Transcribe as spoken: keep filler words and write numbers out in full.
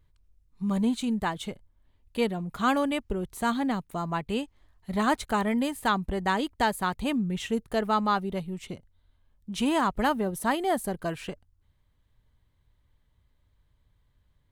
મને ચિંતા છે કે રમખાણોને પ્રોત્સાહન આપવા માટે રાજકારણને સાંપ્રદાયિકતા સાથે મિશ્રિત કરવામાં આવી રહ્યું છે, જે આપણા વ્યવસાયને અસર કરશે.